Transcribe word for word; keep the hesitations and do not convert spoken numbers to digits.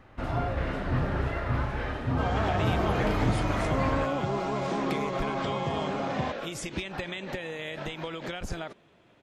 Que trató incipientemente de, de involucrarse en la